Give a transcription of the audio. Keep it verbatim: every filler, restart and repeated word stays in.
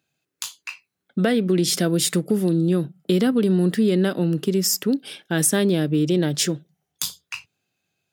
Bayibuli kitabo kitukuvu nnyo era buli muntu yenna omukirisitu asaanye abeere nakyo.